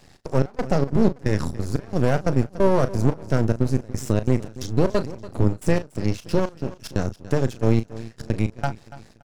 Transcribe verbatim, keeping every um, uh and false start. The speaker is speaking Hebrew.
עולם התרבות חוזר ויחד איתו התזמורת האנדלוסית הישראלית אשדוד, קונצרט ראשון שהכותרת שלו היא חגיגה